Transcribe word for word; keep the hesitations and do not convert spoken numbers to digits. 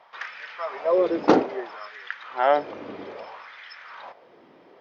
There's probably no other deers out here. Huh?